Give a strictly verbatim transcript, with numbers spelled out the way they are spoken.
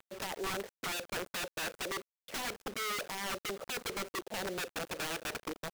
that long story from first. So we tried to be as inclusive as we can and make those available to people.